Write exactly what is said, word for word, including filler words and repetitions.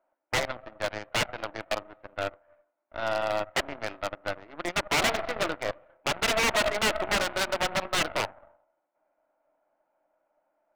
பயணம் செஞ்சாரு, காட்டுல அப்படியே பறந்து சென்றார், தண்ணி மேல் நடந்தாரு. இப்படின்னு பல விஷயங்கள் இருக்கு. மந்திரங்கள் பார்த்தீங்கன்னா சும்மா ரெண்டு ரெண்டு மந்திரம் தான் இருக்கும்.